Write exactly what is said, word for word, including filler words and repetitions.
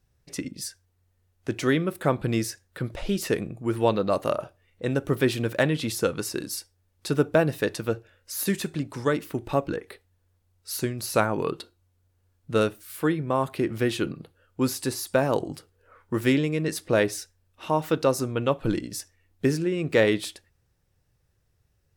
eighties, the dream of companies competing with one another in the provision of energy services to the benefit of a suitably grateful public soon soured. The free market vision was dispelled, revealing in its place half a dozen monopolies busily engaged